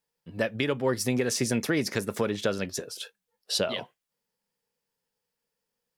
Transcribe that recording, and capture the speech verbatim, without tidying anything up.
that Beetleborgs didn't get a season three is because the footage doesn't exist. So, yeah.